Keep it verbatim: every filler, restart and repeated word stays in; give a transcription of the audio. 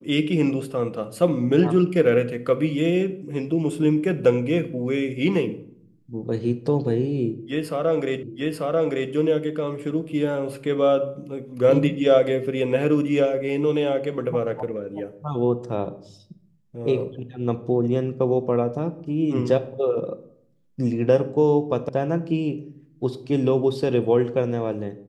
एक ही हिंदुस्तान था, सब हाँ, मिलजुल के रह रहे थे, कभी ये हिंदू मुस्लिम के दंगे हुए ही नहीं। वही तो भाई। ये सारा अंग्रेजों ने आके काम शुरू किया, उसके बाद गांधी एक जी आ गए, फिर ये नेहरू जी आ गए, इन्होंने आके बंटवारा करवा दिया। हाँ, वो था। एक हाँ। मैंने नपोलियन का वो पढ़ा था कि हम्म। जब लीडर को पता है ना कि उसके लोग उससे रिवोल्ट करने वाले हैं,